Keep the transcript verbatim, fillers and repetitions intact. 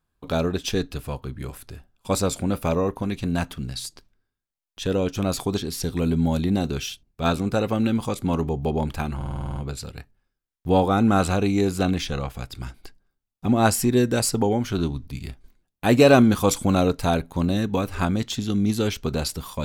قراره چه اتفاقی بیفته. خواست از خونه فرار کنه که نتونست. چرا؟ چون از خودش استقلال مالی نداشت و از اون طرف هم نمیخواست ما رو با بابام تنها بذاره. واقعا مظهر یه زن شرافتمند. اما اسیر دست بابام شده بود دیگه. اگرم میخواست خونه رو ترک کنه باید همه چیزو میذاشت با دست خالی.